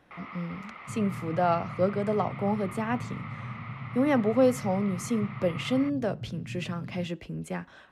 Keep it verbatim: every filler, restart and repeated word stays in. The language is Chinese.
嗯，幸福的、合格的老公和家庭，永远不会从女性本身的品质上开始评价，